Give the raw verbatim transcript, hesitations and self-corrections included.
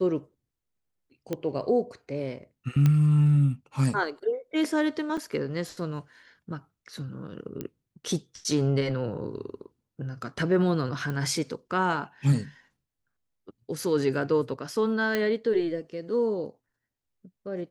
取ることが多くて。うーん、はい。はい、限定されてますけどね、その、ま、その、キッチンでの、なんか食べ物の話とかはい。お掃除がどうとか、そんなやり取りだけど、やっぱり